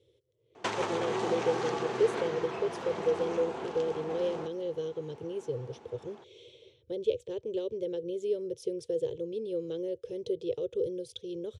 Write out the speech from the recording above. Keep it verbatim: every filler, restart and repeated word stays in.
Partnerkollege Marco Pfister habe kurz vor dieser Sendung über die neue Mangelware Magnesium gesprochen. Manche Experten glauben, der Magnesium- bzw. Aluminiummangel könnte die Autoindustrie noch